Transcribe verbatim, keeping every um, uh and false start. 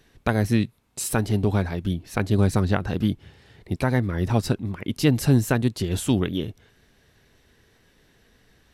大概是三千多块台币，三千块上下台币，你大概买一套衬买一件衬衫就结束了耶。